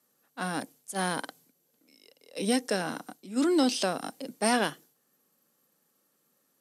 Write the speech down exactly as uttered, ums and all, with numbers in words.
А за яг ер нь бол байгаа.